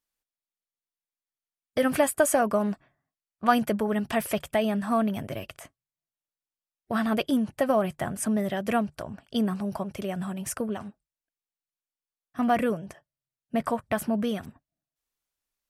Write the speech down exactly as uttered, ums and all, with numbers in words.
I de flestas ögon var inte Bo den perfekta enhörningen direkt. Och han hade inte varit den som Mira drömt om innan hon kom till enhörningsskolan. Han var rund, med korta små ben.